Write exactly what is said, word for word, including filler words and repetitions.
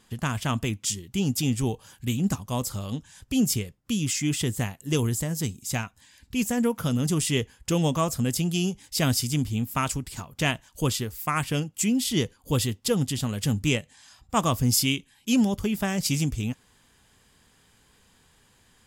大上被指定进入领导高层，并且必须是在六十三岁以下。第三种可能就是中国高层的精英向习近平发出挑战，或是发生军事或是政治上的政变。报告分析，阴谋推翻习近平